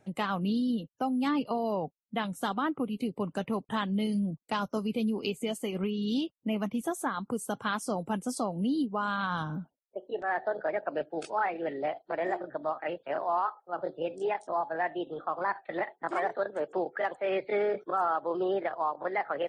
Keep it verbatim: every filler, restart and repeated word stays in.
กล่าวนี้ต้องย้ายออกดังชาวบ้านผู้ที่ถือผลกระทบท่านหนึ่งกล่าวต่อวิทยุเอเชียเสรีในวันที่สามพฤษภาคมสองพันยี่สิบสองนี้ว่าตะกี้ว่าต้นก็จะกลับไปปลูกอ้อยอยู่แหละบ่ได้แล้วเพิ่นก็บอกไอ้แถวออกว่าเพิ่นเฮ็ดเวียกออกแล้วดินของรัฐนั่นแหละทำให้ต้นไปปลูกเครื่องซื้อๆบ่บ่มีแล้วออกหมดแล้วเขาเฮ็ด